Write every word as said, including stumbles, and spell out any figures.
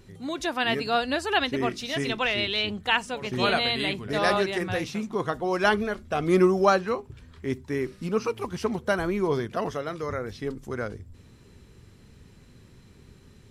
Muchos fanáticos, no solamente sí, por China, sí, sino por sí, el encaso sí, que tiene la, la historia. En el año ochenta y cinco, Jacobo Lackner, también uruguayo, este, y nosotros que somos tan amigos de, estamos hablando ahora recién fuera de